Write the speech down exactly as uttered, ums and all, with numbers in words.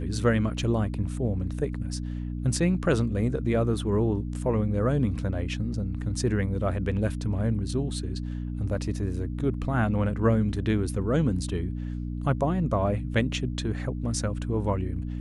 is very much alike in form and thickness, and seeing presently that the others were all following their own inclinations, and considering that I had been left to my own resources, and that it is a good plan when at Rome to do as the Romans do, I by and by ventured to help myself to a volume,